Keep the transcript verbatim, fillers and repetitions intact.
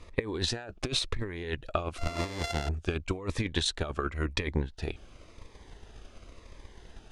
It was at this period of her that Dorothy discovered her dignity.